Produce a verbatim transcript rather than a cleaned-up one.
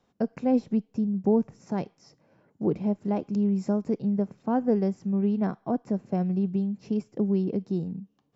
a clash between both sides would have likely resulted in the fatherless Marina otter family being chased away again